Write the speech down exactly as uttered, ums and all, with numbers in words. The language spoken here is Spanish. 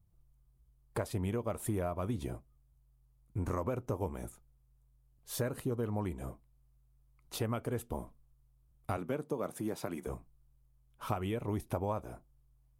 Casimiro García Abadillo, Roberto Gómez, Sergio del Molino, Chema Crespo, Alberto García Salido, Javier Ruiz Taboada,